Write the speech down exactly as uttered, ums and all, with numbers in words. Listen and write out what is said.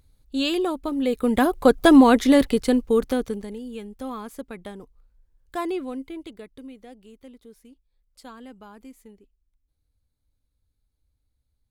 ఏ లోపం లేకుండా కొత్త మాడ్యులర్ కిచెన్ పూర్తవుతుందని ఎంతో ఆశపడ్డాను, కానీ వంటింటి గట్టు మీద గీతలు చూసి చాలా బాధేసింది.